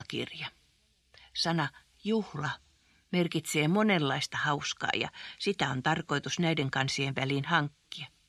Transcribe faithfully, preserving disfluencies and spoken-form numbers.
kirja. Sana juhla merkitsee monenlaista hauskaa ja sitä on tarkoitus näiden kansien väliin hankkia.